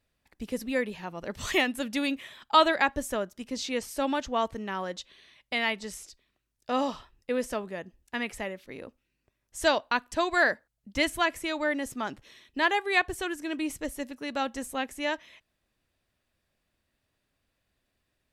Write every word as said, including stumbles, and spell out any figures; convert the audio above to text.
because we already have other plans of doing other episodes because she has so much wealth and knowledge. And I just, oh, it was so good. I'm excited for you. So October, Dyslexia Awareness Month. Not every episode is going to be specifically about dyslexia.